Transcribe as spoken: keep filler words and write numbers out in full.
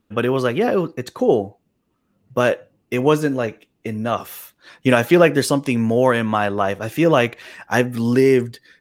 But it was like, yeah, it was, it's cool, but it wasn't like enough. You know, I feel like there's something more in my life. I feel like I've lived